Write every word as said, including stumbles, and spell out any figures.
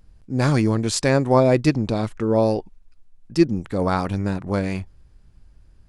Now you understand why I didn't, after all, didn't go out in that way.